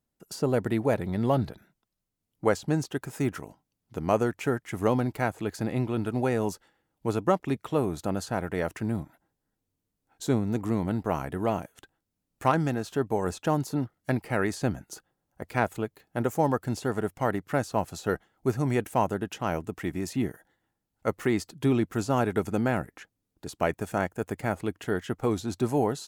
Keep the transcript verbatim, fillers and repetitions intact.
celebrity wedding in London. Westminster Cathedral, the mother church of Roman Catholics in England and Wales, was abruptly closed on a Saturday afternoon. Soon the groom and bride arrived. Prime Minister Boris Johnson and Carrie Symonds, a Catholic and a former Conservative Party press officer with whom he had fathered a child the previous year. A priest duly presided over the marriage, despite the fact that the Catholic Church opposes divorce